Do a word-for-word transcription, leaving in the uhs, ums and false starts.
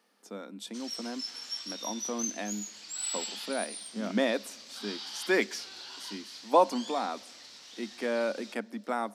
een single van hem met Antoon en Vogelvrij. Ja. Met Styx. Styx. Precies. Wat een plaat. Ik, uh, ik heb die plaat